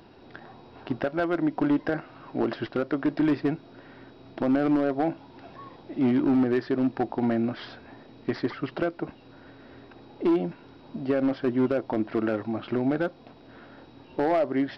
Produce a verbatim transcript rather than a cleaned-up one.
quitar la vermiculita o el sustrato que utilicen, poner nuevo y humedecer un poco menos ese sustrato, y ya nos ayuda a controlar más la humedad o abrir